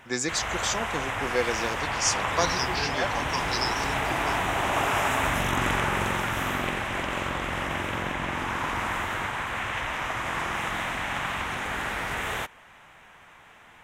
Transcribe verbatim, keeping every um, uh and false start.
des excursions que vous pouvez réserver qui sont pas du tout chères.